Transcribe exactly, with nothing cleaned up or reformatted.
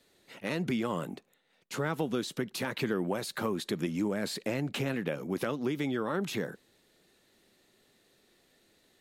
and beyond. Travel the spectacular west coast of the U S and Canada without leaving your armchair.